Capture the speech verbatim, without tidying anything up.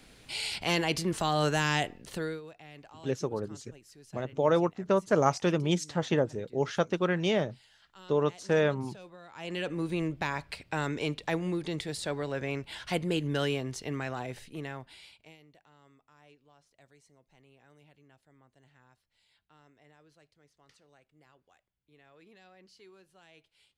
and I didn't follow that through and all I প্লেসও did was করে দিছে contemplate suicide মানে and use it পরবর্তীতে every হচ্ছে single লাস্টে ওই যে day to মিস্ট do হাসির আছে kind of do or the সাথে করে নিয়ে Um, তোর and হচ্ছে then once sober, I ended up moving back. Um, in, I moved into a sober living. I had made millions in my life, you know, and um, I lost every single penny. I only had enough for a month and a half, um, and I was like to my sponsor, like, now what, you know, you know, and she was like,